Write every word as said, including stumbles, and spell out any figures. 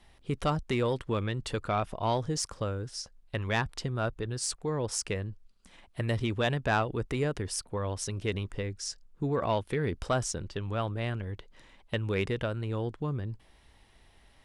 He thought the old woman took off all his clothes and wrapped him up in a squirrel skin, and that he went about with the other squirrels and guinea pigs, who were all very pleasant and well-mannered, and waited on the old woman.